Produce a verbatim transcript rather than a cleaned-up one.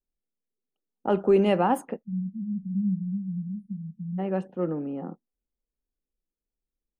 El cuiner basc també té diferents variants de cuina i gastronomia.